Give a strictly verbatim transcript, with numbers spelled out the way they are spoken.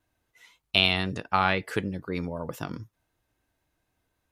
And I couldn't agree more with him.